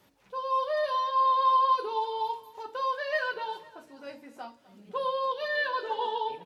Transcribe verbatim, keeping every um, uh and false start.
Toréador, parce que vous avez fait ça. Toréador.